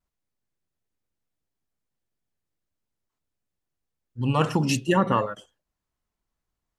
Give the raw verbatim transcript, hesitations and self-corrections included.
Bunlar çok ciddi hatalar.